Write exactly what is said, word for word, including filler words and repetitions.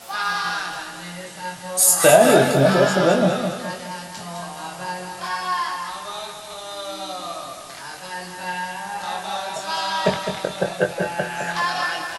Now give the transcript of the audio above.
Sério? Tu não gosta dela?